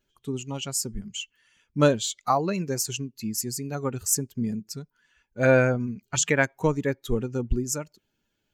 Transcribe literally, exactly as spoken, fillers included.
que todos nós já sabemos. Mas, além dessas notícias, ainda agora recentemente, um, acho que era a co-diretora da Blizzard,